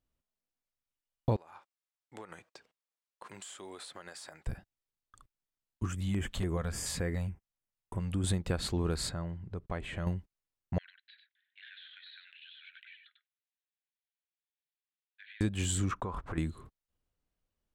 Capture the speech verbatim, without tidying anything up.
Olá, boa noite. Começou a Semana Santa. Os dias que agora se seguem conduzem-te à celebração da paixão, morte e ressurreição de Jesus Cristo. A vida de Jesus corre perigo.